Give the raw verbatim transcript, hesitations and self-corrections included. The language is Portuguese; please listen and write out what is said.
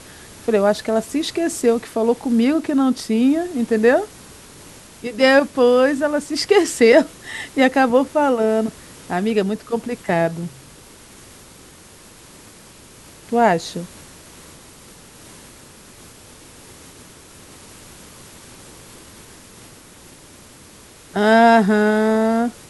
Falei, eu acho que ela se esqueceu, que falou comigo que não tinha, entendeu? E depois ela se esqueceu e acabou falando. Amiga, é muito complicado. Tu acha? Aham.